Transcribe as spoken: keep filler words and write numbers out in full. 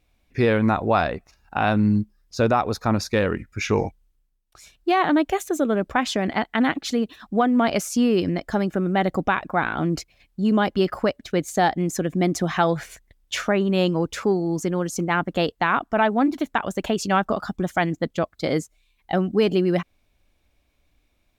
appear in that way. Um, so that was kind of scary for sure. Yeah, and I guess there's a lot of pressure. And, and actually, one might assume that coming from a medical background, you might be equipped with certain sort of mental health training or tools in order to navigate that. But I wondered if that was the case. You know, I've got a couple of friends that are doctors, and weirdly, we were